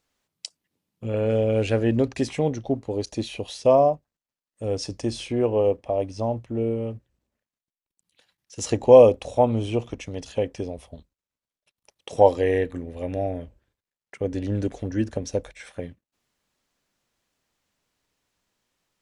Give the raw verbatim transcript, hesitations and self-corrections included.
Euh, j'avais une autre question du coup pour rester sur ça. Euh, c'était sur, euh, par exemple, euh, ça serait quoi euh, trois mesures que tu mettrais avec tes enfants? Trois règles ou vraiment, euh, tu vois, des lignes de conduite comme ça que tu ferais.